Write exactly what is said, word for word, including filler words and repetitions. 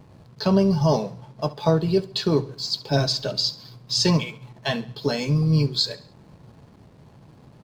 Coming home, a party of tourists passed us, singing and playing music.